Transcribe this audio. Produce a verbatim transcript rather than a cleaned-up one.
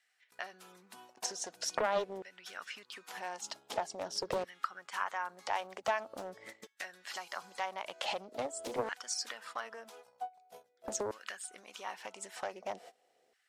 ähm, zu subscriben. Wenn du hier auf YouTube hörst, lass mir auch so gerne einen Kommentar da mit deinen Gedanken, ähm, vielleicht auch mit deiner Erkenntnis, die du hattest zu der Folge. So, dass im Idealfall diese Folge ganz